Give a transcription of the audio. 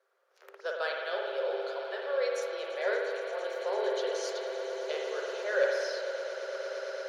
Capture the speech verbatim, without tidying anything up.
The binomial commemorates the American ornithologist Edward Harris.